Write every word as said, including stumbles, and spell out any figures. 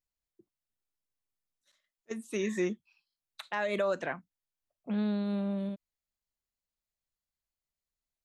Sí, sí. A ver, otra. Mm,